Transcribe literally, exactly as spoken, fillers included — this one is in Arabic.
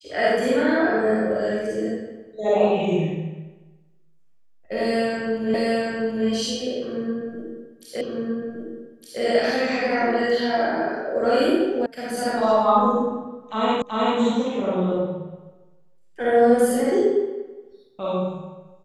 قديمة ولا ولا جديدة؟ لا لا جديدة. أم، أم، ماشي. أم، أم، أه، آخر حاجة عملتها قريب كام سنة مثلا؟ اه عملت عملت عملت مسلسل في رمضان. رمضان السنة دي؟ اه